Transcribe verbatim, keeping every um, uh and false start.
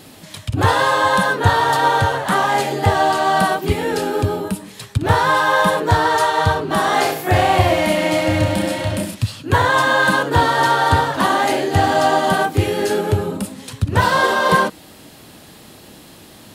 Mama, I love you. Mama, my friend. Mama, I love you. Mama.